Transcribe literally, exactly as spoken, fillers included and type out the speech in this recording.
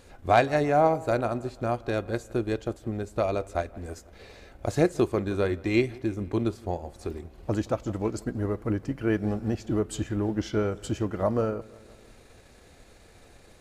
weil er ja seiner Ansicht nach der beste Wirtschaftsminister aller Zeiten ist. Was hältst du von dieser Idee, diesen Bundesfonds aufzulegen? Also ich dachte, du wolltest mit mir über Politik reden und nicht über psychologische Psychogramme.